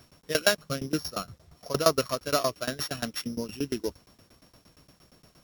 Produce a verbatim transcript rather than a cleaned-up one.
دقت کنید دوستان، خدا به خاطر آفرینش همچین موجودی گفت